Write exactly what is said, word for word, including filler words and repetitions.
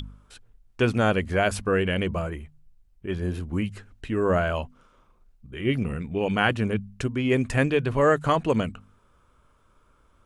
does not exasperate anybody. It is weak, puerile. The ignorant will imagine it to be intended for a compliment.